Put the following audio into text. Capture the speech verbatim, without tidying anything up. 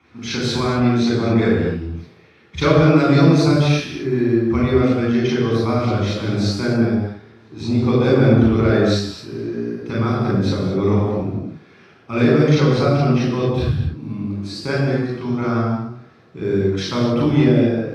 przesłaniu z Ewangelii. Chciałbym nawiązać, ponieważ będziecie rozważać tę scenę z Nikodemem, która jest tematem całego roku. Ale ja bym chciał zacząć od sceny, która kształtuje